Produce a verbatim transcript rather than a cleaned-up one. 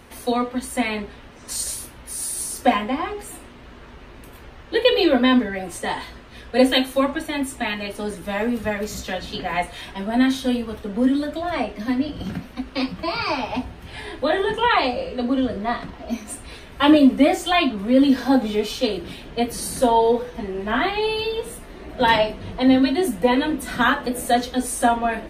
four percent spandex. Look at me remembering stuff. But it's like four percent spandex, so it's very, very stretchy, guys. And when I show you what the booty look like, honey, what it look like? The booty look nice. I mean, this like really hugs your shape. It's so nice. Like, and then with this denim top, it's such a summer